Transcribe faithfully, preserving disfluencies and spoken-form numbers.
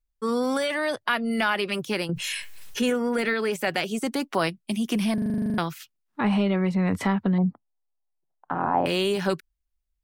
Literally, I'm not even kidding. He literally said that. He's a big boy and he can handle himself. I hate everything that's happening. I hope